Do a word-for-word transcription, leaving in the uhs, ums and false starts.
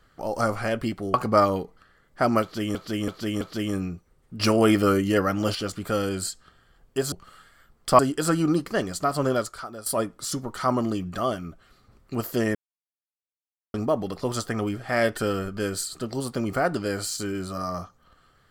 I've had people talk about how much they, they, they, they enjoy the year-end list just because it's it's a unique thing. It's not something that's that's like super commonly done within the bubble. The closest thing that we've had to this, the closest thing we've had to this is uh,